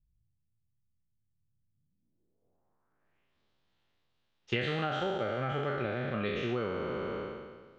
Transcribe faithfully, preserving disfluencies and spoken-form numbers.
Si es una sopa, es una sopa que la hacen con leche y huevo.